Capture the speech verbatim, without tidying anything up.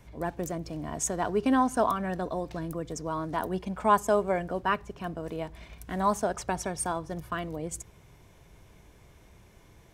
representing us, so that we can also honor the old language as well, and that we can cross over and go back to Cambodia and also express ourselves and find ways to